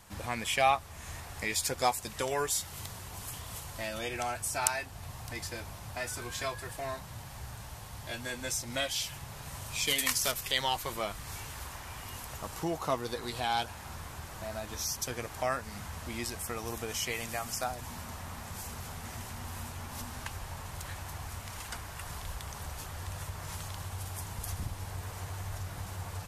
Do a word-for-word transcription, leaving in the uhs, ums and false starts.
behind the shop. I just took off the doors and laid it on its side. Makes a nice little shelter for them. And then this mesh shading stuff came off of a, a pool cover that we had, and I just took it apart and we use it for a little bit of shading down the side.